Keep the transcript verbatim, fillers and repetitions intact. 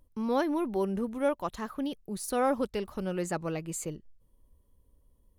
মই মোৰ বন্ধুবোৰৰ কথা শুনি ওচৰৰ হোটেলখনলৈ যাব লাগিছিল